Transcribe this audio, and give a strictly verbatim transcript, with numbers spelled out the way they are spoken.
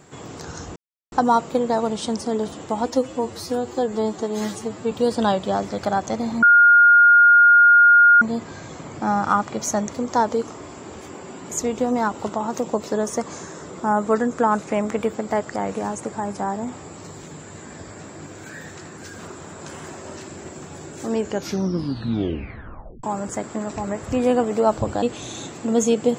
हम आपके लिए डेकोरेशन से रिलेटेड बहुत ही खूबसूरत और बेहतरीन से वीडियोस और आइडियाज़ लेकर आते रहेंगे आपके पसंद के मुताबिक। इस वीडियो में आपको बहुत ही खूबसूरत से वुडन प्लांट फ्रेम के डिफरेंट टाइप के आइडियाज़ दिखाए जा रहे हैं। उम्मीद करती हूँ कमेंट सेक्शन में कमेंट कीजिएगा। वीडियो आपको मज़ीद